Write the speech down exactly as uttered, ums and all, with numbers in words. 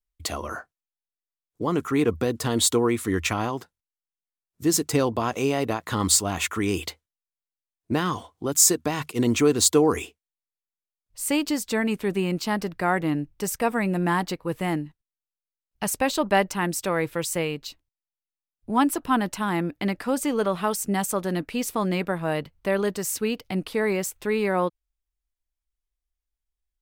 tell her. Want to create a bedtime story for your child? Visit talebot A I dot com slash create. Now, let's sit back and enjoy the story. Sage's journey through the enchanted garden, discovering the magic within. A special bedtime story for Sage. Once upon a time, in a cozy little house nestled in a peaceful neighborhood, there lived a sweet and curious three-year-old